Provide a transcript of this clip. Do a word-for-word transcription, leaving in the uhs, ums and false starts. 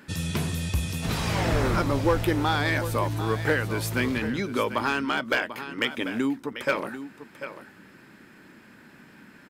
I've been working my ass off to repair this thing, then you go behind my back and make a new propeller.